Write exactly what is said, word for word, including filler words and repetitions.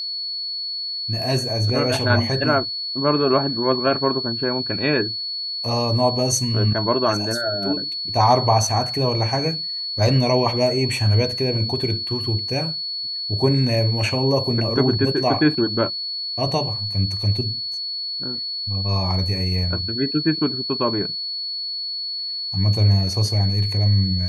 نقزقز بقى يا باشا احنا براحتنا. عندنا برضه الواحد وهو صغير برضه كان شاي ممكن ايه. اه نقعد بقى اصلا كان برضه نقزقز في عندنا. التوت بتاع اربع ساعات كده ولا حاجه. بعدين نروح بقى ايه بشنبات كده من كتر التوت وبتاع. وكنا ما شاء الله كنا كنت قرود كنت توت بنطلع. اسود بقى. اه طبعا كان كان توت. اه على دي بس ايام. في توت اسود وفي توت ابيض. عامة يا صاصة يعني ايه الكلام.